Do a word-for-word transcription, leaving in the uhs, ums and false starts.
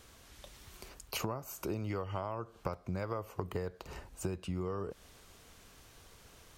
Trust in your heart, but never forget that you're